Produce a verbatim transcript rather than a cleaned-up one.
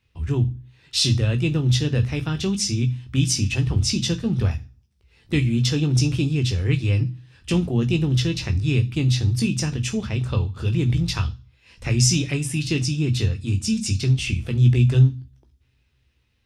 导入，使得电动车的开发周期比起传统汽车更短。对于车用晶片业者而言，中国电动车产业变成最佳的出海口和练兵场，台系 I C 设计业者也积极争取分一杯羹。